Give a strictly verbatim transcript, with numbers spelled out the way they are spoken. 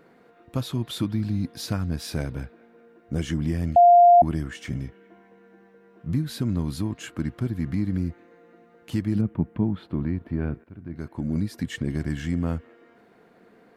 pa so obsodili same sebe na življenje v revščini. Bil sem navzoč pri prvi Birmi, ki je bila po pol stoletja trdega komunističnega režima